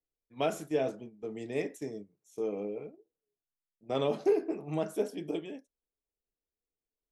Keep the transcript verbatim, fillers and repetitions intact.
Man City has been dominating. So no, no, Man City has been dominating.